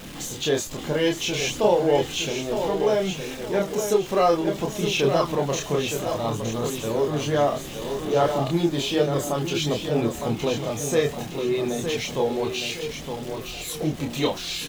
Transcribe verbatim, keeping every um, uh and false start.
se često krećeš, što uopće nije problem, jer te se u pravilu potiče da probaš koristiti razne vrste oružja. I ako gnidiš jedno, sam ćeš napuniti kompletan set i nećeš to moći skupiti još.